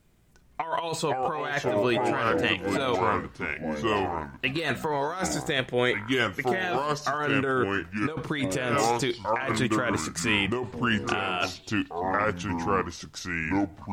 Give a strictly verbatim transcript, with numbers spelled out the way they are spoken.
are also are proactively also trying to tank. So, trying to tank. So again, from a roster standpoint, again, the Cavs are under no pretense to actually try to succeed. No pretense uh, to actually try to succeed.